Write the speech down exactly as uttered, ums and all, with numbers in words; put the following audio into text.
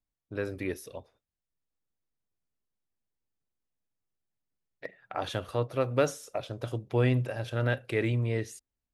لازم تجس اه. عشان خاطرك، بس عشان تاخد بوينت، عشان انا كريم ياس.